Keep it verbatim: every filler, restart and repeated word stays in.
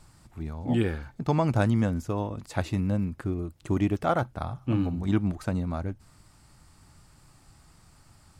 예. 도망 다니면서 자신은 그 교리를 따랐다. 음. 뭐 일부 목사님의 말을